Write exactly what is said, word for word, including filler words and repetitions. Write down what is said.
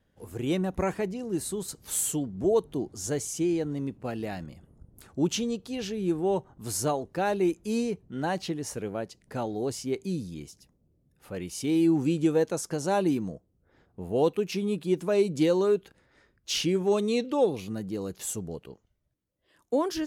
Время проходил Иисус в субботу засеянными полями. Ученики же его взалкали и начали срывать колосья и есть. Фарисеи, увидев это, сказали ему: «Вот ученики твои делают, чего не должно делать в субботу». Он же